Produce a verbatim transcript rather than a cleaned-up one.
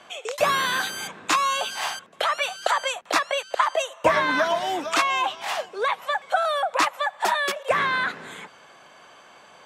Yeah, hey, pop it, pop it, pop it, pop it. Yeah, hey, left foot, hood, right foot, hood. Yeah.